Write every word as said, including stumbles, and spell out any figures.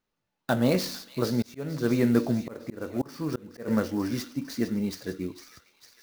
A més, les missions havien de compartir recursos en termes logístics i administratius.